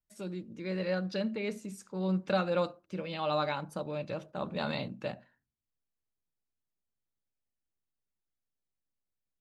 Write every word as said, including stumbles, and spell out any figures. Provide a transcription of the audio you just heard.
di, di vedere la gente che si scontra, però ti roviniamo la vacanza poi in realtà, ovviamente.